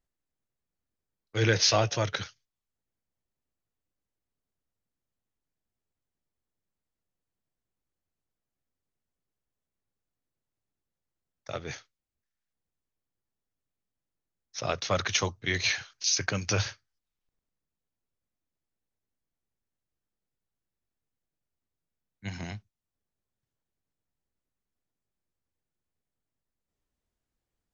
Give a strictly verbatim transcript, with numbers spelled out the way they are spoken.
Öyle saat farkı. Tabii. Saat farkı çok büyük sıkıntı. Hı hı.